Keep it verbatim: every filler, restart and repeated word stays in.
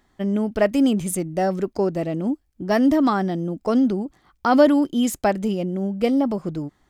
ಅನ್ನು ಪ್ರತಿನಿಧಿಸಿದ್ದ ವೃಕೋದರನು ಗಂಧಮಾನನ್ನು ಕೊಂದು ಅವರು ಈ ಸ್ಪರ್ಧೆಯನ್ನು ಗೆಲ್ಲಬಹುದು.